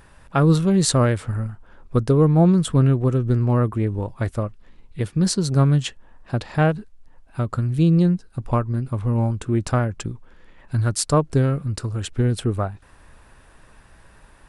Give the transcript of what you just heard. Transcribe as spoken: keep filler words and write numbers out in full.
I was very sorry for her, but there were moments when it would have been more agreeable, I thought, if Missus Gummidge had had a convenient apartment of her own to retire to, and had stopped there until her spirits revived.